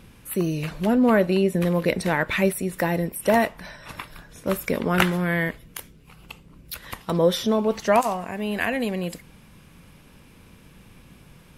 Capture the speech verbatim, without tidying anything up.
Let's see, one more of these and then we'll get into our Pisces guidance deck. So let's get one more. Emotional withdrawal. I mean, I didn't even need to